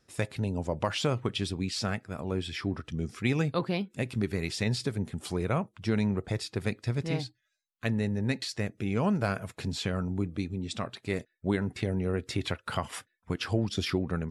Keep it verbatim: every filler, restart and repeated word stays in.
thickening of a bursa, which is a wee sac that allows the shoulder to move freely. Okay. It can be very sensitive and can flare up during repetitive activities. Yeah. And then the next step beyond that of concern would be when you start to get wear and tear in your rotator cuff, which holds the shoulder in